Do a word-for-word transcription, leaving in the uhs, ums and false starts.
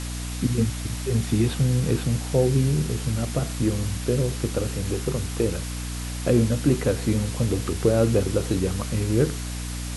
Y en, en sí es un, es un hobby, es una pasión, pero que trasciende fronteras. Hay una aplicación, cuando tú puedas verla, se llama Ever,